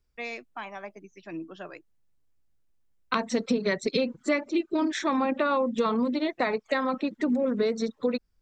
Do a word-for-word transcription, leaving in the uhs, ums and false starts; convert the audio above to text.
Final একটা decision নিব সবাই। আচ্ছা ঠিক আছে, এক্স্যাক্টলি কোন সময়টা ওর জন্মদিনের তারিখটা আমাকে একটু বলবে যে